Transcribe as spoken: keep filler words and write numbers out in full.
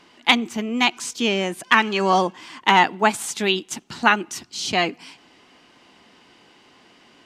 enter next year's annual uh, West Street Plant Show.